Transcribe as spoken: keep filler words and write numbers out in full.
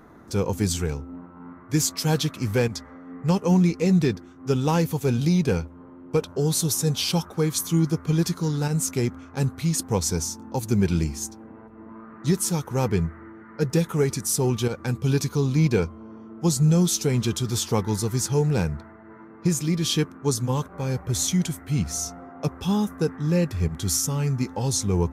of Israel. This tragic event not only ended the life of a leader, but also sent shockwaves through the political landscape and peace process of the Middle East. Yitzhak Rabin, a decorated soldier and political leader, was no stranger to the struggles of his homeland. His leadership was marked by a pursuit of peace, a path that led him to sign the Oslo